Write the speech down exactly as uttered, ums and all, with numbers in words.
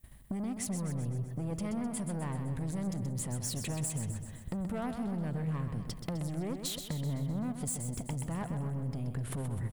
The next morning, the attendants of Aladdin presented themselves to dress him, and brought him another habit, as rich and magnificent as that worn the day before.